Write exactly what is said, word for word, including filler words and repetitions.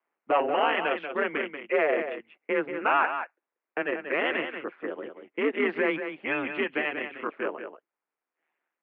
The line of scrimmage edge is not an advantage for Philly. It is a huge advantage for Philly.